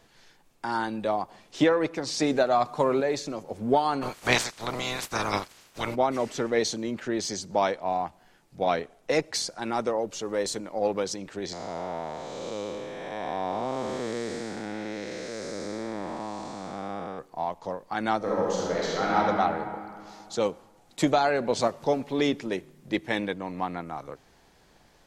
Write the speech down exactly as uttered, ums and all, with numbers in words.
And uh, here we can see that a correlation of, of one basically means that uh, when one observation increases by uh, by x, another observation always increases. Another observation, another variable. So two variables are completely dependent on one another.